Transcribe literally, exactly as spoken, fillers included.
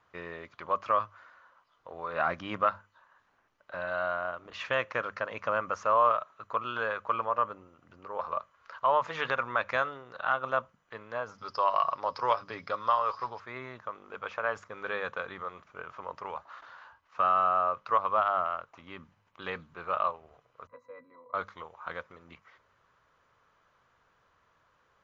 آه، كليوباترا وعجيبة. آه، مش فاكر كان ايه كمان، بس هو كل كل مرة بن بنروح بقى. هو مفيش غير مكان اغلب الناس بتوع مطروح بيتجمعوا يخرجوا فيه، كان بيبقى شارع اسكندرية تقريبا في, في مطروح. فبتروح بقى تجيب لب بقى وتسالي واكل وحاجات من دي.